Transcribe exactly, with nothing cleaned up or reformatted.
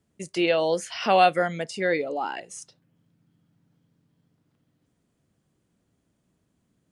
these deals, however, materialized.